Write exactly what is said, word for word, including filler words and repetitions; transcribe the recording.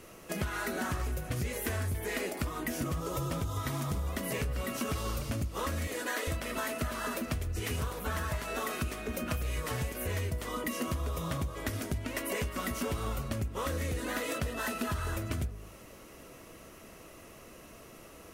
My life, Jesus take control, take control. Only you now you be my God, Jehovah Elohim. I feel like take control, take control. Only you now you be my God.